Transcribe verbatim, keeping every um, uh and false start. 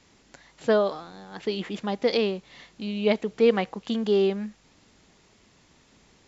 so uh so if it's my turn eh you you have to play my cooking game